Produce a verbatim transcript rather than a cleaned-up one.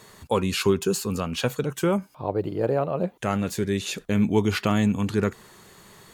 Olli Schultes, unseren Chefredakteur. Habe die Ehre an alle. Dann natürlich im Urgestein und Redakteur